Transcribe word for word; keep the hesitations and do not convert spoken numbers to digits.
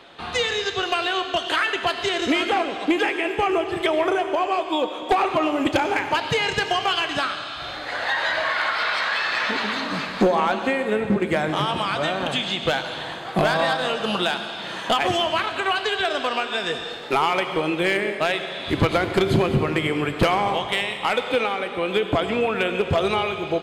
தெரியுது பெருமாளே, இப்ப காண்டி பத்தி எரியுது. நீ தான் நீ தான் என் போன் வச்சிருக்க, உடனே போமாவுக்கு கால் பண்ண வேண்டியதானே. பத்தி எரியுது போமா காண்டி தான். ஓ அதே நெருப்பு பிடிக்காது. ஆமா அதே பிடிச்சிச்சு. இப்ப வேற யாரும் எழுத முடியல. அப்போ வரக்கணும் வந்துகிட்டே இருந்த பெருமாள். நாளைக்கு வந்து இப்பதான் கிறிஸ்துமஸ் பண்டிகை முடிச்சோம். ஓகே, அடுத்த நாளைக்கு வந்து பதிமூணுல இருந்து பதினாலுக்கு